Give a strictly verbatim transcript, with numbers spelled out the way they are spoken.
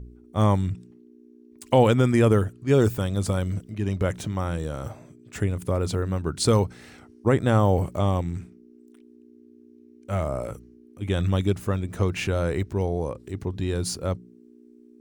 Um, oh, and then the other the other thing, as I'm getting back to my uh, train of thought as I remembered. So right now, um, uh, again, my good friend and coach uh, April uh, April Diaz uh,